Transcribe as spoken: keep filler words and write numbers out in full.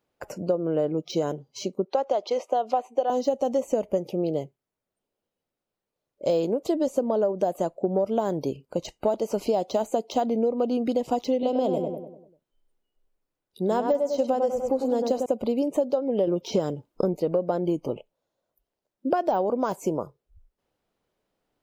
Domnule Lucian, și cu toate acestea v-ați deranjat adeseori pentru mine. Ei, nu trebuie să mă lăudați acum, Orlandi, căci poate să fie aceasta cea din urmă din binefacerile mele. N-aveți ceva de spus în această privință, domnule Lucian? Întrebă banditul. Ba da, urmați-mă.